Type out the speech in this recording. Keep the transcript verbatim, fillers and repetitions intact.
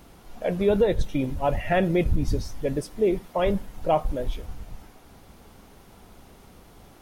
At the other extreme are handmade pieces that display fine craftsmanship.